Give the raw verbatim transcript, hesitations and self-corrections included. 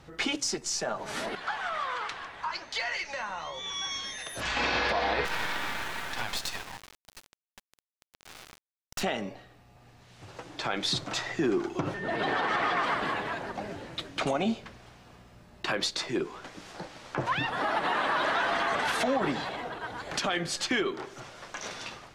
repeats itself. I get it now! Five times two. Ten times two. Twenty times two. Forty times two.